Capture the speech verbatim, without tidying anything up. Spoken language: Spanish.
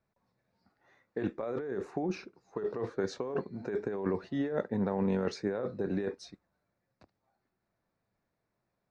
El padre de Fuchs fue profesor de teología en la Universidad de Leipzig.